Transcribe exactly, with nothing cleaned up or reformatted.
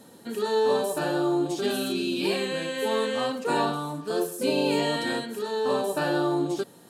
and lo, found she around the sea, and lo, found